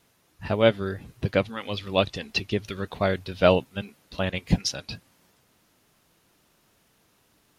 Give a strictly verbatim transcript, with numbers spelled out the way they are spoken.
However, the government was reluctant to give the required development planning consent.